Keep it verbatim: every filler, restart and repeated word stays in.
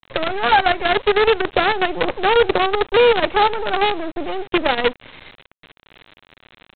going on? Like, I submitted the chat, like, no one's going with me. Like, how am I going to hold this against you guys?